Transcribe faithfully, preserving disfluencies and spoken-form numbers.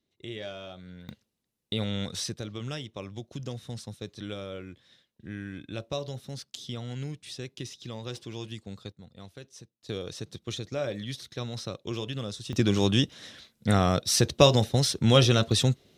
Et, euh, et on, cet album-là, il parle beaucoup d'enfance, en fait. Le, le, la part d'enfance qui est en nous, tu sais, qu'est-ce qu'il en reste aujourd'hui concrètement. Et en fait, cette, euh, cette pochette-là, elle illustre clairement ça. Aujourd'hui, dans la société d'aujourd'hui, euh, cette part d'enfance, moi, j'ai l'impression